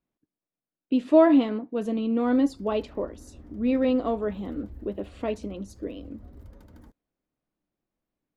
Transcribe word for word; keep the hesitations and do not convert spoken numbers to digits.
Before him was an enormous white horse, rearing over him with a frightening scream.